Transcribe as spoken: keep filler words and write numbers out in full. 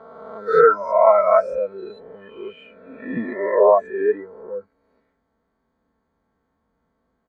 I have this, which you watch the video for.